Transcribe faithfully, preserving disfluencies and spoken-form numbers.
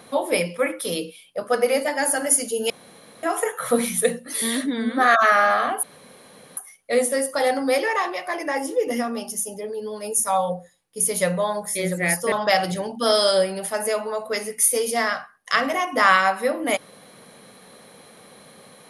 Vou ver, por quê? Eu poderia estar gastando esse dinheiro em outra coisa. Uhum. Mas eu estou escolhendo melhorar a minha qualidade de vida, realmente, assim, dormir num lençol que seja bom, que seja gostoso, um belo de um banho, fazer alguma coisa que seja agradável, né?